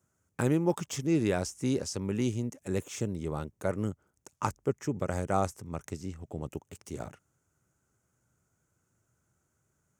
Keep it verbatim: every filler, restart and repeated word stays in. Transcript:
اَمہِ مۄکھٕ چھِنہٕ ریاستی اسمبلی ہٕنٛدۍ اِلیکشن یِوان کرنہٕ تہٕ اَتھ پٮ۪ٹھ چھُ براہ راست مرکزی حکومتُک اختیار۔